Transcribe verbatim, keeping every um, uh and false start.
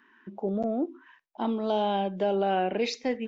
comú amb la de la resta